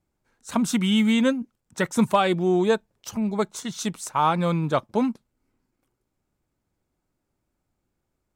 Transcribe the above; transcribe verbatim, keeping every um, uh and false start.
삼십이 위는 잭슨 파이브의 천구백칠십사 년 작품